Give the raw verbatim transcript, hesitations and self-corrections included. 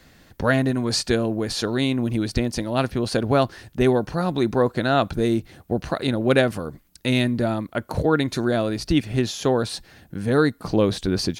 Brandon was still with Serene when he was dancing. A lot of people said, well, they were probably broken up. They were, pro- you know, whatever. And um, according to Reality Steve, his source very close to the situation,